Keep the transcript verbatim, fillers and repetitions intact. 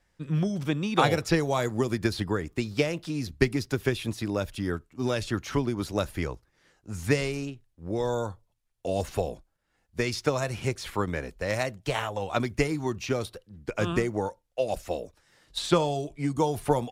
move the needle. I got to tell you why I really disagree. The Yankees' biggest deficiency last year, last year truly was left field. They were awful. They still had Hicks for a minute. They had Gallo. I mean, they were just, uh, mm-hmm. they were awful. So you go from